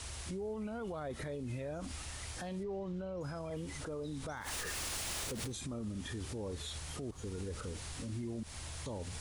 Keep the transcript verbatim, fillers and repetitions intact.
You all know why I came here, and you all know how I'm going back. At this moment his voice faltered a little, and he almost sobbed.